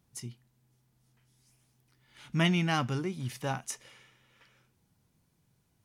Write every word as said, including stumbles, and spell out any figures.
Many now believe that